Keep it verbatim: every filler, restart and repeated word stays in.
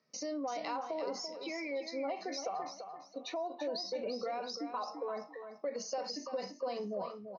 reason why Apple is superior to Microsoft. Patrol posted and grabbed some popcorn for the subsequent flame war.